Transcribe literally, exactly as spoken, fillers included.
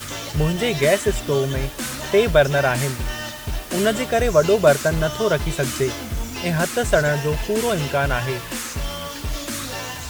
मुंहिंजे gas stove में टे बर्नर आहिनि। उन जे करे वॾो बर्तन नथो रखी सघिजे ऐं हथ सड़ण जो पूरो इम्कान आहे।